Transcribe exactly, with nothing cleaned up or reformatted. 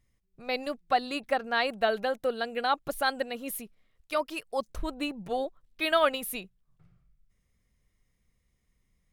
ਮੈਨੂੰ ਪੱਲੀਕਰਨਾਈ ਦਲਦਲ ਤੋਂ ਲੰਘਣਾ ਪਸੰਦ ਨਹੀਂ ਸੀ ਕਿਉਂਕਿ ਉੱਥੋਂ ਦੀ ਬੋ ਘਿਣਾਉਣੀ ਸੀ।